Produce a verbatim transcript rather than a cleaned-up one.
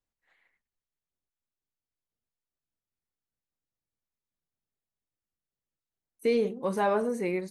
Sí, o sea, vas a seguir